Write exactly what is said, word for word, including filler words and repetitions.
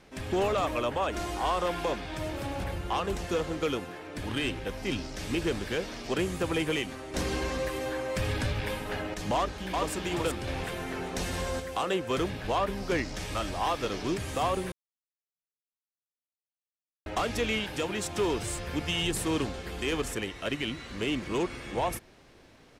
கோலாகலமாய் ஆரம்பம். அனைத்து ரகங்களும் ஒரே இடத்தில் மிக மிக குறைந்த விலைகளில். பார்க்கிங் வசதியுடன். அனைவரும் வாருங்கள், நல்ல ஆதரவு தாருங்கள். அஞ்சலி ஜவுளி ஸ்டோர்ஸ் புதிய ஷோரூம், தேவர் சிலை அருகில், மெயின் ரோட், வாஸ்.